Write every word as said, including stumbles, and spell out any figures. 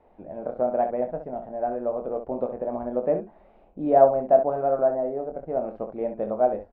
en el restaurante La Crianza, sino en general en los otros puntos que tenemos en el hotel, y aumentar pues el valor añadido que perciban nuestros clientes locales.